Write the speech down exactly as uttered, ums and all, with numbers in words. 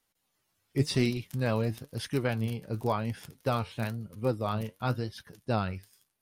I ti newydd ysgrifennu y gwaith darllen fyddai addysg daeth.